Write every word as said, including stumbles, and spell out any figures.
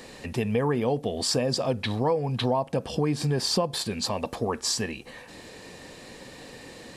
In Mariupol says a drone dropped a poisonous substance on the port city.